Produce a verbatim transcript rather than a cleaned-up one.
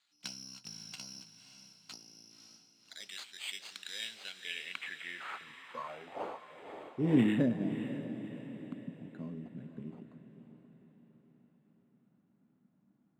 I just for shits and grins, I'm gonna introduce some fries. I call these my favorite.